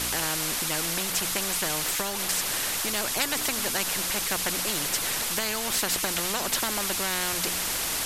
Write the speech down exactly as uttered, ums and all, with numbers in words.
um, you know, meaty things. They'll frogs, you know, anything that they can pick up and eat. They also spend a lot of time on the ground